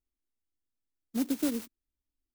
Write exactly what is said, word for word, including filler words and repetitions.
本当そうです。